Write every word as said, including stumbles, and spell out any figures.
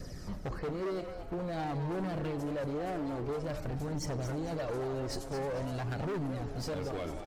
o genere una buena regularidad en lo que es la frecuencia cardíaca o, de, o en las arritmias, ¿no es cierto?